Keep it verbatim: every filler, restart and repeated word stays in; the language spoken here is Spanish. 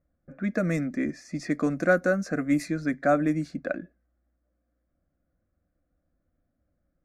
gratuitamente si se contratan servicios de cable digital.